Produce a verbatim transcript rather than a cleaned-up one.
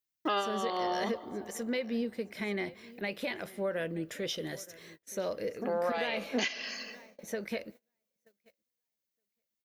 So, is it, uh, so maybe you could kind of, and I can't afford a nutritionist. So, right. could I? So, can,